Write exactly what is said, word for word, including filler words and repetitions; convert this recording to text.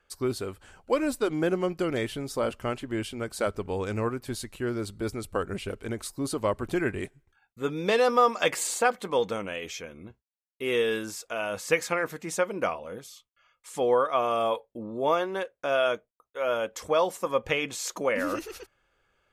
exclusive. What is the minimum donation slash contribution acceptable in order to secure this business partnership, an exclusive opportunity? The minimum acceptable donation is uh, six hundred fifty-seven dollars for uh, one uh, uh, twelfth of a page square